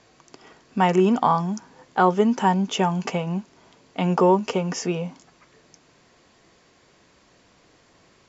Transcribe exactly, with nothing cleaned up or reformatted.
Mylene Ong, Alvin Tan Cheong Kheng and Goh Keng Swee